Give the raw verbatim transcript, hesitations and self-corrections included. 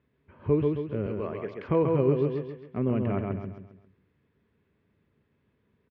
host, uh, well, I guess co-host. I'm the one talking.